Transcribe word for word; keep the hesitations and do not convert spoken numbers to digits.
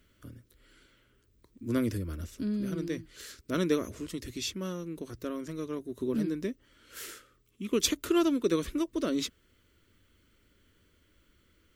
나는 문항이 되게 많았어. 음. 근데 하는데 나는 내가 우울증이 되게 심한 것 같다라는 생각을 하고 그걸 음. 했는데 이걸 체크를 하다 보니까 내가 생각보다 안 심.